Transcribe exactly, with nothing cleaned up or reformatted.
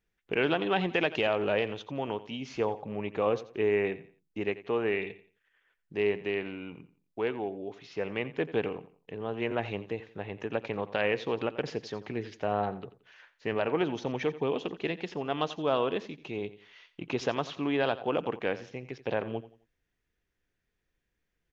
Pero es la misma gente la que habla, ¿eh? No es como noticia o comunicado es- eh, directo de, de- del juego u oficialmente, pero es más bien la gente. La gente es la que nota eso, es la percepción que les está dando. Sin embargo, les gusta mucho el juego, solo quieren que se unan más jugadores y que, y que sea más fluida la cola, porque a veces tienen que esperar mucho.